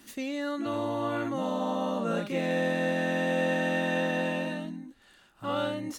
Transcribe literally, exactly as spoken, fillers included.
feel normal again until